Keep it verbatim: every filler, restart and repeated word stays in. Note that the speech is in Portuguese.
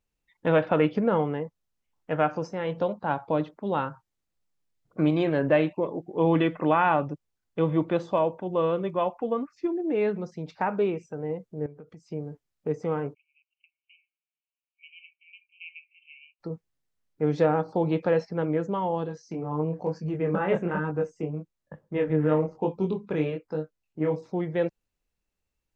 Eu aí falei que não, né? Ela falou assim, ah, então tá, pode pular. Menina, daí co- eu olhei pro lado, eu vi o pessoal pulando, igual pulando filme mesmo, assim, de cabeça, né? Dentro da piscina. Falei assim, ai, tô- eu já afoguei, parece que na mesma hora, assim, ó, eu não consegui ver mais nada, assim. Minha visão ficou tudo preta. E eu fui vendo.